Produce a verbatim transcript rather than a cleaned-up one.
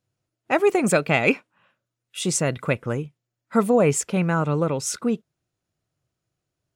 "Everything's okay," she said quickly. Her voice came out a little squeaky.